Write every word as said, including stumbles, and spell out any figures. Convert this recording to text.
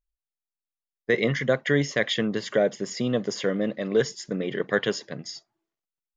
The introductory section describes the scene of the sermon and lists the major participants.